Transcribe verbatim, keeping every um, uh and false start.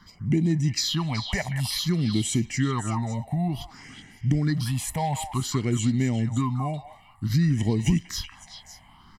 Bénédiction et perdition de ces tueurs au long cours, dont l'existence peut se résumer en deux mots, vivre vite.